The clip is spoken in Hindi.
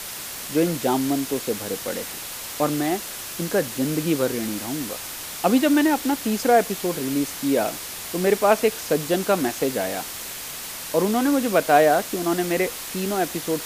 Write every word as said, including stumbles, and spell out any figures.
जो इन जामवंतों से भरे पड़े हैं, और मैं इनका ज़िंदगी भर ऋणी रहूँगा। अभी जब मैंने अपना तीसरा एपिसोड रिलीज़ किया तो मेरे पास एक सज्जन का मैसेज आया और उन्होंने मुझे बताया कि उन्होंने मेरे तीनों एपिसोड